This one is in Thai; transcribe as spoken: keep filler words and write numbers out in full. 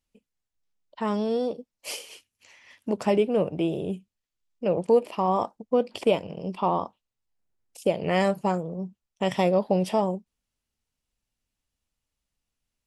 ทั้ง บุคลิกหนูดี หนูพูดเพราะพูดเสียงเพราะเสียงน่าฟังใครๆก็คงชอบ